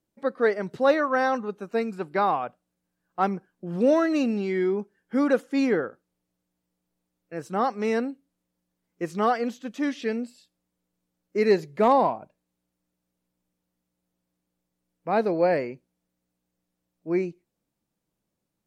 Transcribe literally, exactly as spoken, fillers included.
hypocrite and play around with the things of God. I'm warning you who to fear. And it's not men. It's not institutions. It is God. By the way, we